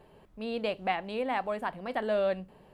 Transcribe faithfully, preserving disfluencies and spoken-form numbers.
มีเด็กแบบนี้แหละบริษัทถึงไม่เจริญ